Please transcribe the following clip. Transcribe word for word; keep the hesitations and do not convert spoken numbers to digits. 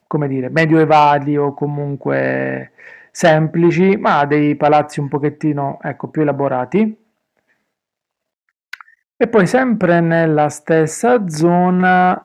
come dire, medioevali o comunque semplici, ma dei palazzi un pochettino, ecco, più elaborati. E poi sempre nella stessa zona